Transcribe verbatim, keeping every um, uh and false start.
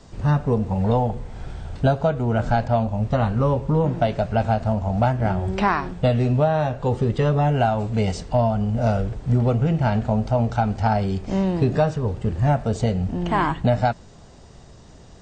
ภาพรวมของโลกแล้วก็ดูราคาทองของตลาดโลกร่วมไปกับราคาทองของบ้านเราอย่าลืมว่า Gold Future บ้านเรา based on เอ่ออยู่บนพื้นฐานของทองคำไทยคือ เก้าสิบหกจุดห้าเปอร์เซ็นต์ นะครับ